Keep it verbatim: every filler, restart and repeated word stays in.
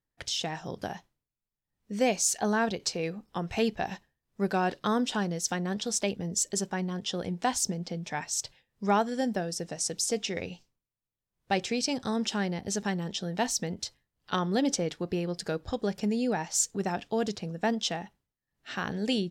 shareholder. This allowed it to, on paper, regard Arm China's financial statements as a financial investment interest rather than those of a subsidiary. By treating Arm China as a financial investment, Arm Limited would be able to go public in the U S without auditing the venture. Han Li